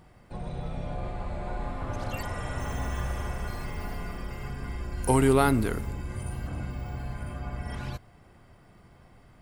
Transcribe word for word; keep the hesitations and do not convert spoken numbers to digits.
Oriolander.